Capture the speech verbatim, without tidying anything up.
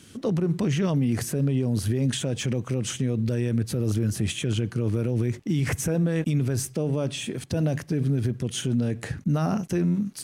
na dobrym poziomie i chcemy ją zwiększać. Rokrocznie oddajemy coraz więcej ścieżek rowerowych i chcemy inwestować w ten aktywny wypoczynek na tym